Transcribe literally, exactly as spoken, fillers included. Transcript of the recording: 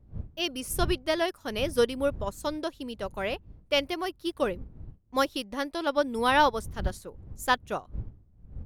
এই বিশ্ববিদ্যালয়খনে যদি মোৰ পচন্দ সীমিত কৰে তেন্তে মই কি কৰিম? মই সিদ্ধান্ত ল'ব নোৱৰা অৱস্থাত আছো। ছাত্ৰ